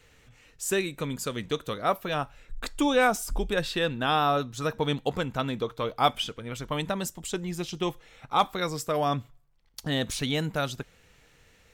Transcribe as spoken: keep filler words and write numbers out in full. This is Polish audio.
serii komiksowej doktor Aphra, która skupia się na, że tak powiem, opętanej doktor Aphrze, ponieważ jak pamiętamy z poprzednich zeszytów, Aphra została e, przejęta, że tak